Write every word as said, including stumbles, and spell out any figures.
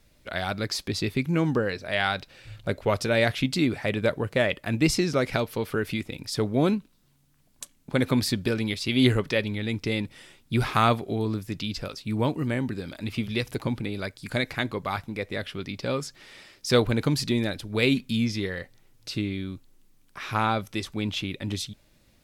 I add like specific numbers. I add like, what did I actually do? How did that work out? And this is like helpful for a few things. So one, when it comes to building your C V or updating your LinkedIn, you have all of the details. You won't remember them. And if you've left the company, like you kind of can't go back and get the actual details. So when it comes to doing that, it's way easier to have this win sheet and just